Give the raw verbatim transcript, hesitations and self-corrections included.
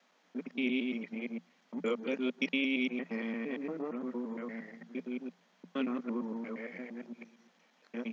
है।